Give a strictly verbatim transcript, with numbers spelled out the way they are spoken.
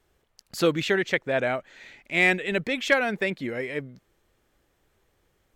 So be sure to check that out. And in a big shout out and thank you, I, I